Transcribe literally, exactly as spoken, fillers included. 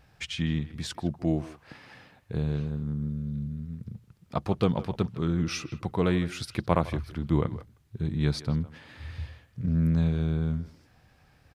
biskupów, a potem, a potem już po kolei wszystkie parafie, w których byłem i jestem.